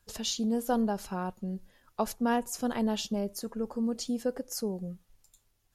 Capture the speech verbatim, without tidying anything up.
Verschiedene Sonderfahrten, oftmals von einer Schnellzuglokomotive gezogen.